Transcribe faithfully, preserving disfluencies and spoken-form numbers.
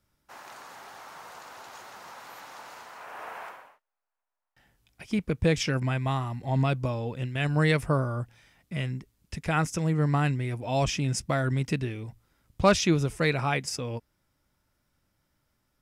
I keep a picture of my mom on my bow in memory of her and to constantly remind me of all she inspired me to do. Plus, she was afraid of heights, so